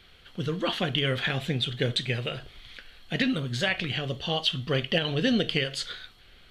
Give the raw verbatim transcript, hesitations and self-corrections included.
with a rough idea of how things would go together. I didn't know exactly how the parts would break down within the kits,